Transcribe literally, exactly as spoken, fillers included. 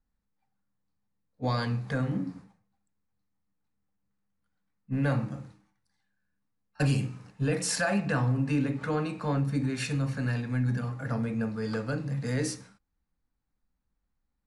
quantum number. Again, let's write down the electronic configuration of an element with atomic number eleven, that is